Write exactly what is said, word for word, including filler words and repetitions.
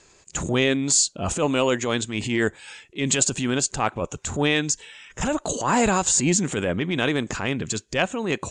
Twins. Uh, Phil Miller joins me here in just a few minutes to talk about the Twins. Kind of a quiet off season for them. Maybe not even kind of, just definitely a